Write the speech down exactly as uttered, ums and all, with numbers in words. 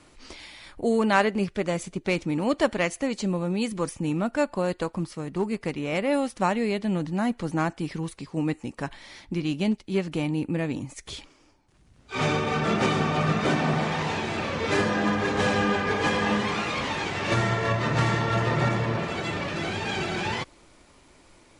U narednih pedeset pet minuta predstavit ćemo vam izbor snimaka koje je tokom svoje duge karijere ostvario jedan od najpoznatijih ruskih umetnika, dirigent Evgenij Mravinski.